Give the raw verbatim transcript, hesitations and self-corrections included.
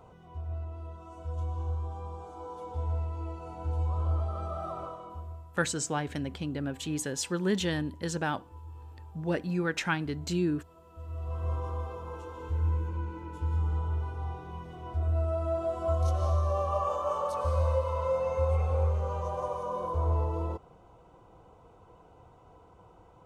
versus life in the kingdom of Jesus. Religion is about what you are trying to do.